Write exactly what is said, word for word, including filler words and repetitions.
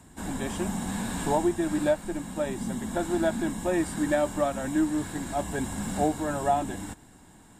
condition. So what we did, we left it in place, and because we left it in place, we now brought our new roofing up and over and around it.